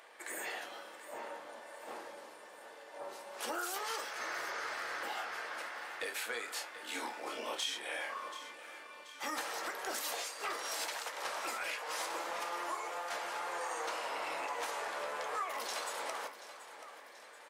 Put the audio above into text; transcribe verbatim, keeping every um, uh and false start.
A fate you will not share.